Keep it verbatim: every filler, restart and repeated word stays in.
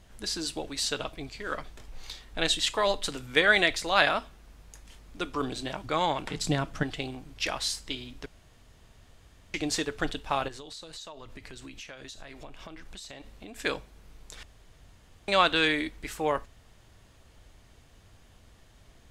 This is what we set up in Cura. And as we scroll up to the very next layer, the brim is now gone. It's now printing just the, the you can see the printed part is also solid because we chose a one hundred percent infill. The thing I do before